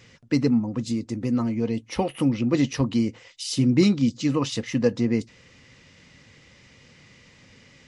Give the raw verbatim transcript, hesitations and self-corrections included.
Bede Mangbuji Dimbenang Yore Choksung Rinpoche Choki Shimbingi Jizo Shepshuda Debe